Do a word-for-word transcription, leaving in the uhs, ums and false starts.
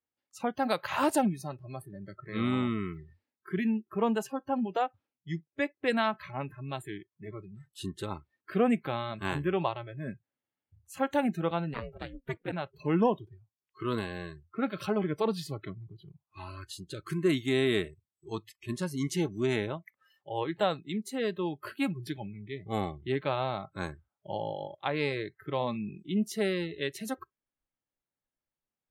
설탕과 가장 유사한 단맛을 낸다 그래요. 음. 그린, 그런데 설탕보다 육백 배나 강한 단맛을 내거든요. 진짜? 그러니까 반대로 네. 말하면은 설탕이 들어가는 양보다 육백 배나 덜 넣어도 돼요. 그러네. 그러니까 칼로리가 떨어질 수밖에 없는 거죠. 아, 진짜. 근데 이게 어, 괜찮아서 인체에 무해해요? 어, 일단 인체에도 크게 문제가 없는 게 어. 얘가 네. 어, 아예 그런 인체의 최적